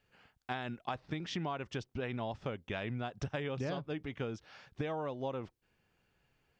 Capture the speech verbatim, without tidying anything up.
And I think she might have just been off her game that day or yeah. something, because there were a lot of